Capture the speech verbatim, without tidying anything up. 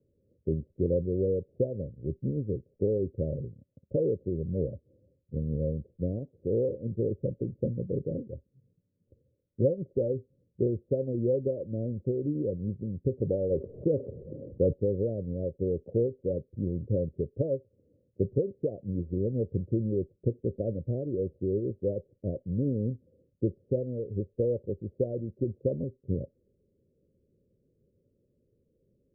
Things get underway at seven with music, storytelling, poetry, and more. Bring your own snacks or enjoy something from the bodega. Wednesday, there's summer yoga at nine thirty and evening pickleball at six. That's over on the outdoor courts at Peeling Township Park. The Print Shop Museum will continue its Picnic on the Patio series. That's at noon. The Center Historical Society Kids Summer Camp.